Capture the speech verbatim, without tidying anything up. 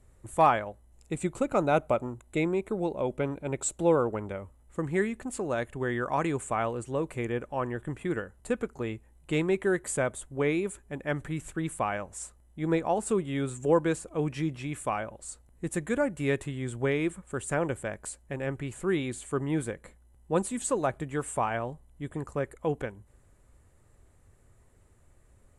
File. If you click on that button, GameMaker will open an Explorer window. From here you can select where your audio file is located on your computer. Typically, GameMaker accepts WAV and M P three files. You may also use Vorbis O G G files. It's a good idea to use WAV for sound effects and M P threes for music. Once you've selected your file, you can click Open.